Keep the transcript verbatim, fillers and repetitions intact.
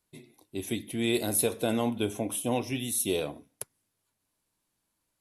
effectuer un certain nombre de fonctions judiciaires.